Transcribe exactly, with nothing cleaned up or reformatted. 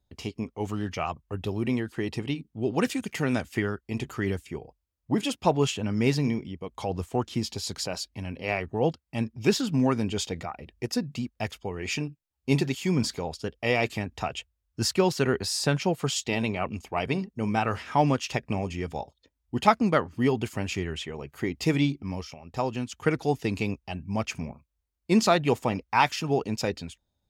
taking over your job or diluting your creativity? Well, what if you could turn that fear into creative fuel? We've just published an amazing new ebook called The Four Keys to Success in an A I World. And this is more than just a guide. It's a deep exploration into the human skills that A I can't touch, the skills that are essential for standing out and thriving, no matter how much technology evolves. We're talking about real differentiators here, like creativity, emotional intelligence, critical thinking, and much more. Inside, you'll find actionable insights and